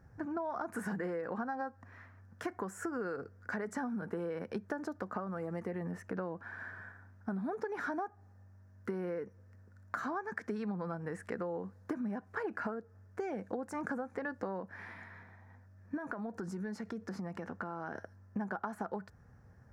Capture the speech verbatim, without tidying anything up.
の暑さでお花が結構すぐ枯れちゃうので一旦ちょっと買うのをやめてるんですけど、あの本当に花って買わなくていいものなんですけど、でもやっぱり買ってお家に飾ってるとなんかもっと自分シャキッとしなきゃとか、なんか朝起き